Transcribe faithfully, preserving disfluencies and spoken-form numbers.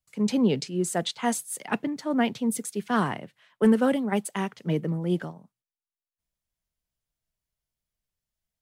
continued to use such tests up until nineteen sixty-five, when the Voting Rights Act made them illegal.